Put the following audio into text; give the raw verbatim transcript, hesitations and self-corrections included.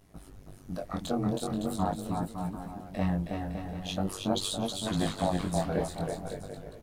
The uttermost heart and shall stretch to the pockets of